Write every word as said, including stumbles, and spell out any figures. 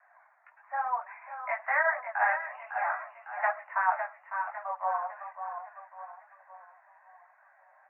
So, so is there a medium desktop mobile